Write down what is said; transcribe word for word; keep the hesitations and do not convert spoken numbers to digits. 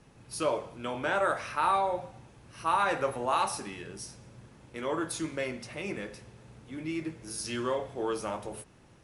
So no matter how high the velocity is, in order to maintain it, you need zero horizontal force.